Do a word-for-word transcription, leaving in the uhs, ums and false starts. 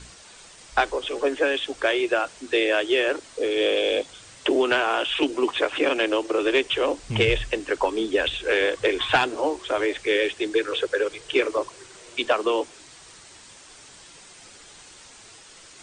a consecuencia de su caída de ayer, eh, tuvo una subluxación en hombro derecho, que es, entre comillas, eh, el sano. Sabéis que este invierno se operó el izquierdo y tardó